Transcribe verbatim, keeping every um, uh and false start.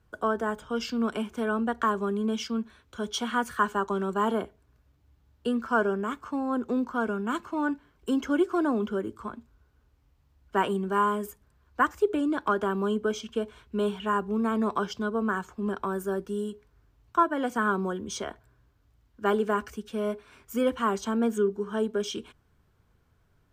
عادتهاشون و احترام به قوانینشون تا چه حد خفقان‌آوره. این کارو نکن، اون کارو نکن، اینطوری کن و اونطوری کن. و این وضع وقتی بین آدمایی باشی که مهربونن و آشنا با مفهوم آزادی قابل تحمل میشه. ولی وقتی که زیر پرچم زورگوهایی باشی